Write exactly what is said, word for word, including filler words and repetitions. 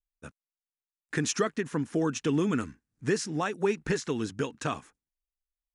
Constructed from forged aluminum, this lightweight pistol is built tough.